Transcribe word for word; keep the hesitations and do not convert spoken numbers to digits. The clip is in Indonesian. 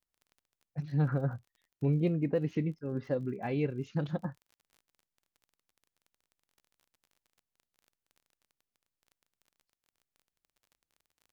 Mungkin kita di sini cuma bisa beli air di sana.